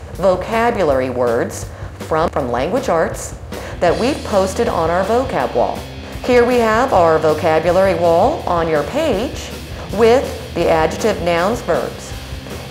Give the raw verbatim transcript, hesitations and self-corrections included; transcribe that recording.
vocabulary words from, from Language Arts that we've posted on our vocab wall. Here we have our vocabulary wall on your page with the adjective, nouns, verbs.